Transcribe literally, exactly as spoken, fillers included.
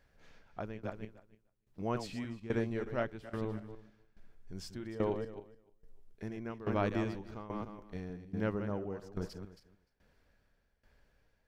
I think that once you get in your practice room, in the studio, any number of ideas will come, and you never know where it's going to.